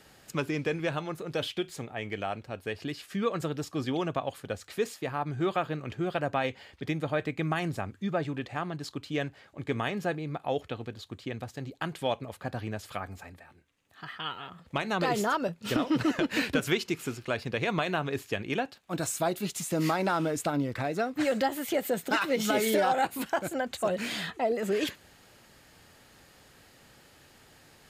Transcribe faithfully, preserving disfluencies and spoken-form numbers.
Mal sehen, denn wir haben uns Unterstützung eingeladen tatsächlich für unsere Diskussion, aber auch für das Quiz. Wir haben Hörerinnen und Hörer dabei, mit denen wir heute gemeinsam über Judith Herrmann diskutieren und gemeinsam eben auch darüber diskutieren, was denn die Antworten auf Katharinas Fragen sein werden. Haha. Mein Name Dein ist, Name. Genau, das Wichtigste ist gleich hinterher. Mein Name ist Jan Ehlert. Und das Zweitwichtigste, mein Name ist Daniel Kaiser. Wie, und das ist jetzt das Drittwichtigste, ja. Oder was? Na toll. Also ich